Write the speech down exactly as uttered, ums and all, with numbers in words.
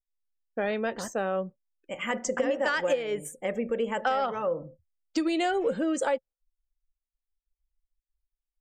Very much that, so. It had to go I mean, that, that way. Is, Everybody had their oh, role. Do we know who's